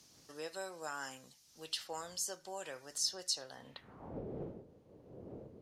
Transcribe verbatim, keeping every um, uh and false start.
The river Rhine, which forms the border with Switzerland.